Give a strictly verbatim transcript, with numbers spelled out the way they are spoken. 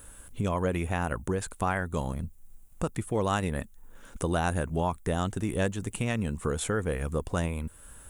He already had a brisk fire going, but before lighting it, the lad had walked down to the edge of the canyon for a survey of the plain.